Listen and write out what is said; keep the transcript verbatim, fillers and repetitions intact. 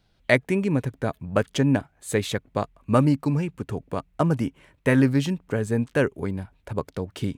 ꯑꯦꯛꯇꯤꯡꯒꯤ ꯃꯊꯛꯇ ꯕꯆꯆꯟꯅ ꯁꯩꯁꯛꯄ, ꯃꯃꯤ ꯀꯨꯝꯍꯩ ꯄꯨꯊꯣꯛꯄ ꯑꯃꯗꯤ ꯇꯦꯂꯤꯚꯤꯖꯟ ꯄ꯭ꯔꯖꯦꯟꯇꯔ ꯑꯣꯏꯅ ꯊꯕꯛ ꯇꯧꯈꯤ꯫